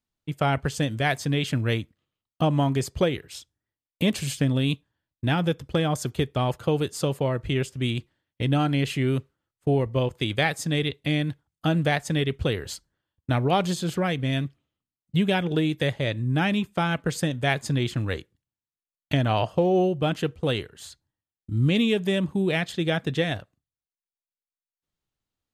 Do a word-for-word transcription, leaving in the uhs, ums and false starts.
five percent vaccination rate among its players. Interestingly, now that the playoffs have kicked off, COVID so far appears to be a non-issue for both the vaccinated and unvaccinated players. Now, Rodgers is right, man. You got a league that had ninety-five percent vaccination rate and a whole bunch of players, many of them who actually got the jab.